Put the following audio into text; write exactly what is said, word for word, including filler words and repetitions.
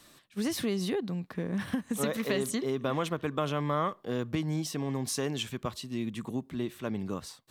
Je vous ai sous les yeux, donc euh, c'est ouais, plus facile. Et, et ben moi, je m'appelle Benjamin. Euh, Benny, c'est mon nom de scène. Je fais partie des, du groupe Les Flamingos.